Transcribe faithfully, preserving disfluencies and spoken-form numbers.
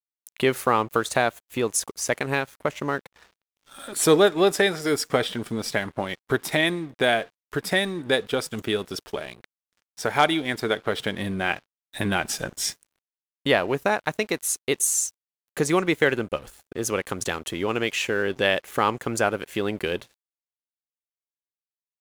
give from first half, Fields second half, question mark? So let, let's answer this question from the standpoint. Pretend that pretend that Justin Fields is playing. So how do you answer that question in that in that sense? Yeah, with that, I think it's it's because you want to be fair to them both, is what it comes down to. You want to make sure that Fromm comes out of it feeling good.